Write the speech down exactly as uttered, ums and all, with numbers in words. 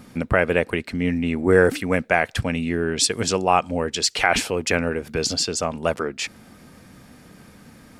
in the private equity community, where if you went back twenty years, it was a lot more just cash flow generative businesses on leverage.